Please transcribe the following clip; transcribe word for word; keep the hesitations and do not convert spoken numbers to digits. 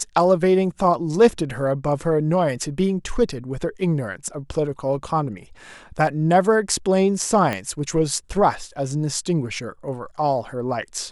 elevating thought lifted her above her annoyance at being twitted with her ignorance of political economy, that never explained science which was thrust as an extinguisher over all her lights.